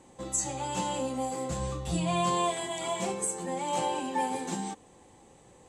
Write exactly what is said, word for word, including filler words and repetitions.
Can't explain it.